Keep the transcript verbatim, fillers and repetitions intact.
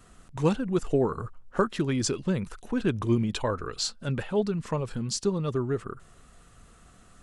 Glutted with horror, Hercules at length quitted gloomy Tartarus, and beheld in front of him still another river.